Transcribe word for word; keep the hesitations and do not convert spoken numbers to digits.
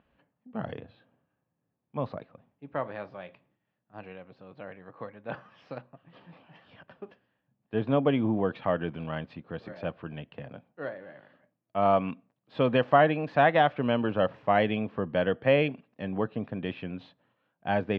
He probably is. Most likely. He probably has like one hundred episodes already recorded, though. So there's nobody who works harder than Ryan Seacrest right. except for Nick Cannon. Right, right, right. right. Um, so they're fighting, SAG-AFTRA members are fighting for better pay and working conditions as they